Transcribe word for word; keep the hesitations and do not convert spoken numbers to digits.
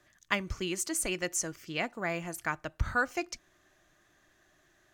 I'm pleased to say that Sophia Gray has got the perfect